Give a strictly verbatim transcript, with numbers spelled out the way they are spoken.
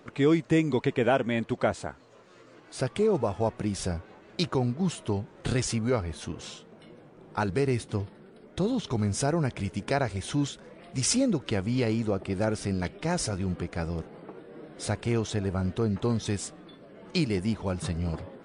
porque hoy tengo que quedarme en tu casa. Zaqueo bajó a prisa y con gusto recibió a Jesús. Al ver esto, todos comenzaron a criticar a Jesús, diciendo que había ido a quedarse en la casa de un pecador. Zaqueo se levantó entonces y le dijo al Señor: